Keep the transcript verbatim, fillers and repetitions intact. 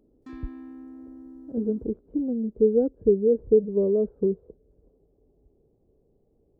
Запусти монетизация версия два лосось.